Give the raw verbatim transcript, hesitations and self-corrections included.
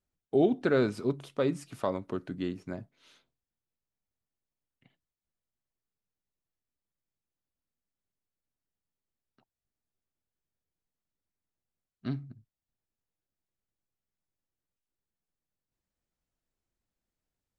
outras, outros países que falam português, né? Uhum.